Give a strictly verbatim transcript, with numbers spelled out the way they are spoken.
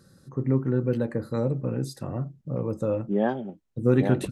Could look a little bit like a char, but it's tar uh, with a, yeah. a vertical yeah.